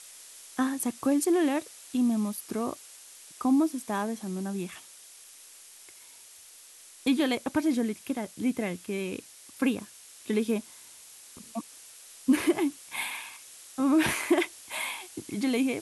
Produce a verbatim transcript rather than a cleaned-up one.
Ah, sacó el celular y me mostró cómo se estaba besando una vieja. Y yo le aparte yo literal literal quedé fría. Yo le dije yo le dije: